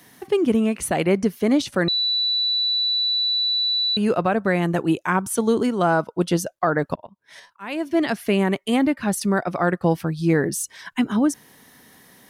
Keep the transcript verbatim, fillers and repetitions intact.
I've been getting excited to finish for you about a brand that we absolutely love, which is Article. I have been a fan and a customer of Article for years. I'm always